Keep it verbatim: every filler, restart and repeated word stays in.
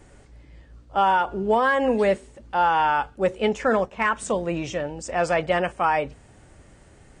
Uh, one with, uh, with internal capsule lesions as identified